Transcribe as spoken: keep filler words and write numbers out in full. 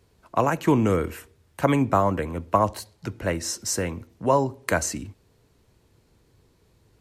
I like your nerve, coming bounding about the place saying, "Well, Gussie."